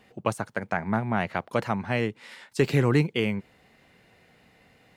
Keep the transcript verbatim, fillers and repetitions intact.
อุปสรรคต่างๆมากมายครับก็ทำให้ เจ เค Rowling เอง